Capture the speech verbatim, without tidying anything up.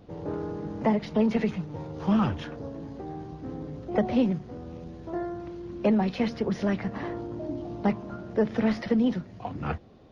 That explains everything. What? The pain. In my chest, it was like a... like the thrust of a needle. Oh, not